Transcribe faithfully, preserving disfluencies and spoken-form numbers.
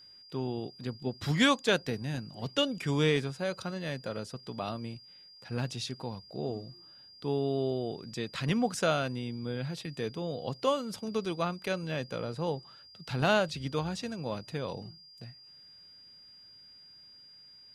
또 이제 뭐 부교역자 때는 어떤 교회에서 사역하느냐에 따라서 또 마음이 달라지실 것 같고 또 이제 담임 목사님을 하실 때도 어떤 성도들과 함께 하느냐에 따라서 또 달라지기도 하시는 것 같아요. 네.